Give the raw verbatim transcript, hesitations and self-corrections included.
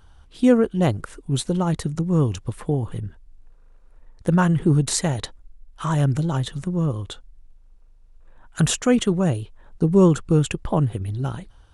Here at length was the light of the world before him, the man who had said, "I am the light of the world." And straightway the world burst upon him in light.